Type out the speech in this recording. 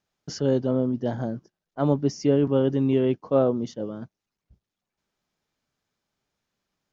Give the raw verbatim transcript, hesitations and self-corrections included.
را ادامه میدهند، اما بسیاری وارد نیروی کار میشوند.